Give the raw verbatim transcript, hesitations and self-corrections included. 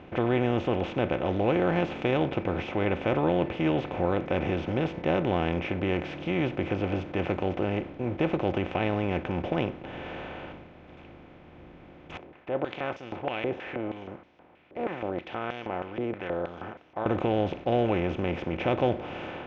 After reading this little snippet, a lawyer has failed to persuade a federal appeals court that his missed deadline should be excused because of his difficulty, difficulty filing a complaint. Deborah Katz's wife, who every time I read their articles always makes me chuckle,